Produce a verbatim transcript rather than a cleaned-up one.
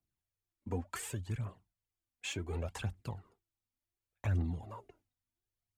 Bok fyra, tjugohundratretton. En månad.